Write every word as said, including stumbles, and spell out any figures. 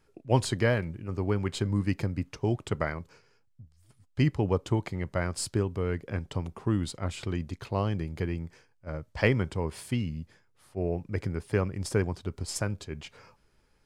once again, you know, the way in which a movie can be talked about. People were talking about Spielberg and Tom Cruise actually declining getting uh, payment or a fee for making the film. Instead, they wanted a percentage